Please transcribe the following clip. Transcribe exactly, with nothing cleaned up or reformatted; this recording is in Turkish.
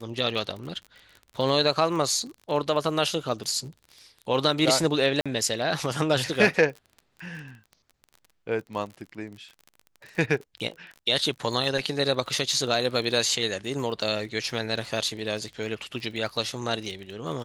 Yardımcı arıyor adamlar. Polonya'da kalmazsın. Orada vatandaşlık alırsın. Oradan birisini ya... bul, evlen mesela. Vatandaşlık al. Evet, mantıklıymış. Ger Gerçi Polonya'dakilere bakış açısı galiba biraz şeyler değil mi? Orada göçmenlere karşı birazcık böyle tutucu bir yaklaşım var diye biliyorum ama.